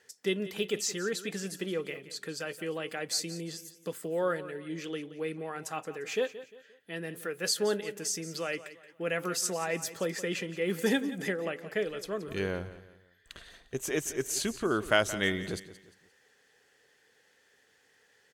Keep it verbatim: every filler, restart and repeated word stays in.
didn't take it serious because it's video games. Because I feel like I've seen these before, and they're usually way more on top of their shit. And then for this one, it just seems like whatever slides PlayStation gave them, they're like, okay, let's run with it. Yeah, it's it's it's super fascinating. Just